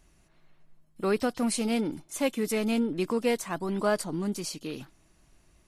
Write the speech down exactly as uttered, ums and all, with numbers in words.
로이터 통신은 새 규제는 미국의 자본과 전문 지식이